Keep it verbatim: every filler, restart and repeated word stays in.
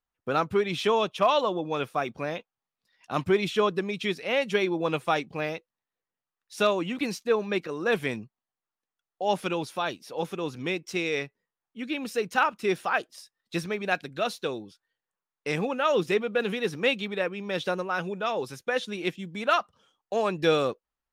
but I'm pretty sure Charlo would want to fight Plant. I'm pretty sure Demetrius Andrade would want to fight Plant. So you can still make a living off of those fights, off of those mid-tier, you can even say top-tier fights, just maybe not the gustos. And who knows? David Benavidez may give you that rematch down the line. Who knows? Especially if you beat up on the